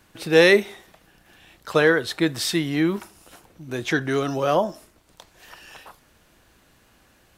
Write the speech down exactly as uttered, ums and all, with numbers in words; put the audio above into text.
Today, Claire, it's good to see you, that you're doing well.